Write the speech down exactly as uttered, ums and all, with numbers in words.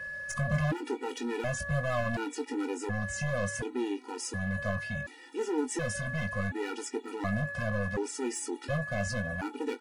Počinje rasprava o nacrtima rezolucije o Srbiji i Kosovu i Metohiji. Rezolucija o Srbiji koju bi Evropski parlament trebao da usvoji sutra ukazuje na napredak